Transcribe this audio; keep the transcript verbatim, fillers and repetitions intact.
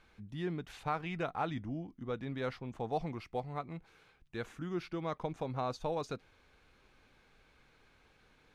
Deal mit Faride Alidou, über den wir ja schon vor Wochen gesprochen hatten. Der Flügelstürmer kommt vom H S V aus der